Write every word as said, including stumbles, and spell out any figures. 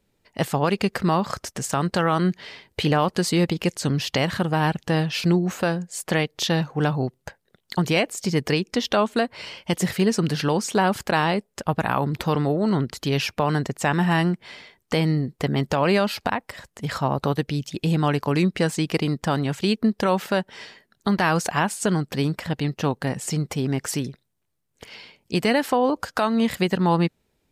Erfahrungen gemacht, der Santaran, Pilatesübungen zum Stärkerwerden, Schnaufen, Stretchen, Hula Hoop. Und jetzt, in der dritten Staffel, hat sich vieles um den Schlosslauf gedreht, aber auch um die Hormone und die spannenden Zusammenhänge. Dann der mentale Aspekt. Ich habe hier dabei die ehemalige Olympiasiegerin Tanja Flieden getroffen. Und auch das Essen und Trinken beim Joggen sind Themen gewesen. In dieser Folge gehe ich wieder mal mit